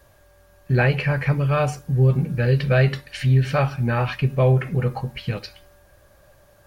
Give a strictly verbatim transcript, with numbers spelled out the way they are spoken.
Leica-Kameras wurden weltweit vielfach nachgebaut oder kopiert.